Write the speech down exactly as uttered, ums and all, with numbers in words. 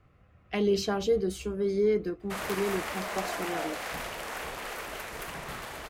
Elle est chargée de surveiller et de contrôler le transport sur les routes.